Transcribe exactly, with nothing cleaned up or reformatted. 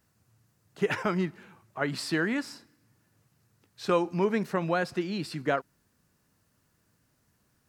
I mean, are you serious? So moving from west to east, you've got